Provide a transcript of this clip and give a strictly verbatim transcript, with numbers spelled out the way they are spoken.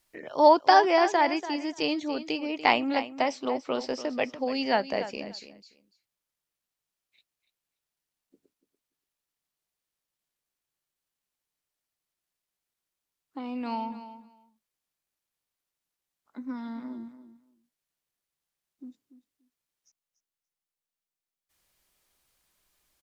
होता गया, सारी चीजें चेंज होती गई, टाइम लगता है, स्लो प्रोसेस है, बट हो ही जाता है चेंज। I know. हम्म।